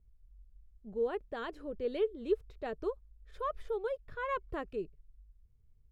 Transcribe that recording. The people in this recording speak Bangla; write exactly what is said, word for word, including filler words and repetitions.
গোয়ার তাজ হোটেলের লিফটটা তো সবসময়ই খারাপ থাকে।